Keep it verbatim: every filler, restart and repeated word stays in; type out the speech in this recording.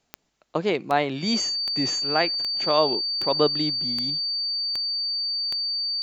Okay, my least disliked chore would probably be